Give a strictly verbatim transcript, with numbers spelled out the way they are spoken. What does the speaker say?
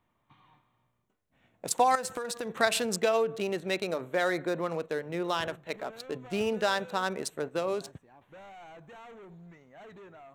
As far as first impressions go, Dean is making a very good one with their new line of pickups. The Dean Dime Time is for those